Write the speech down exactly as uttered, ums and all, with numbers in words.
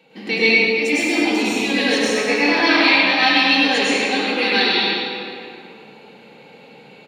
Este es el municipio de Cerro de Canadá, ha vivido del sector primario.